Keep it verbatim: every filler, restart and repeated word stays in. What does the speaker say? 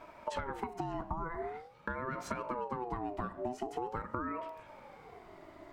Channel fifteen or R S L W W W dot B C T V dot org.